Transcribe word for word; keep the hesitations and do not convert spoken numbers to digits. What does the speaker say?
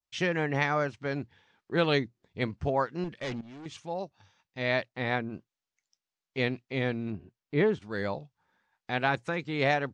and how it's been really important and useful and, and in in Israel. And I think he had a